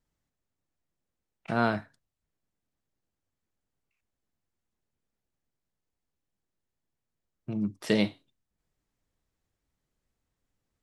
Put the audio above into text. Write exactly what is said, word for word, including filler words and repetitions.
Ah, mm, sí.